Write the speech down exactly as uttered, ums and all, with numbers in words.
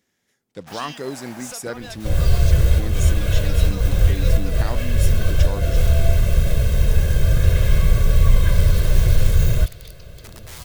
The Broncos in Week seventeen, Kansas City Chiefs in Week eighteen. How do you see the Chargers?